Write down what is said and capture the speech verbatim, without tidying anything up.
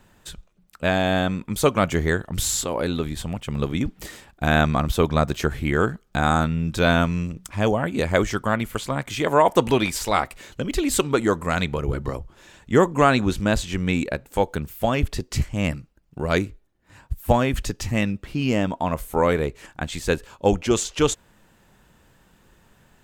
Um, I'm so glad you're here. I'm so I love you so much. I'm in love with you. Um, and I'm so glad that you're here. And um, how are you? How's your granny for Slack? Is she ever off the bloody Slack? Let me tell you something about your granny, by the way, bro. Your granny was messaging me at fucking five to ten, right? five to ten p.m. on a Friday. And she says, oh, just, just...